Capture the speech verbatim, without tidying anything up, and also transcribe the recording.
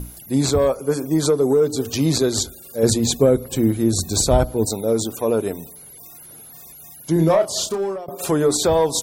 These are, these are the words of Jesus as he spoke to his disciples and those who followed him. Do not store up for yourselves